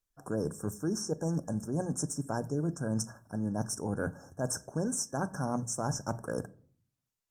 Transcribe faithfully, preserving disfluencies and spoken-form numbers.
Upgrade for free shipping and three hundred sixty-five day returns on your next order. That's quince dot com slash upgrade.